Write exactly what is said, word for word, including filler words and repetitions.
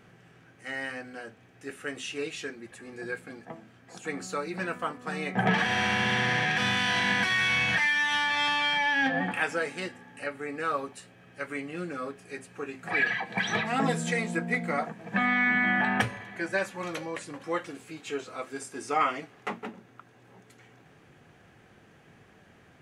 and uh, differentiation between the different strings. So even if I'm playing it, as I hit every note, every new note, it's pretty clear. Now let's change the pickup, because that's one of the most important features of this design.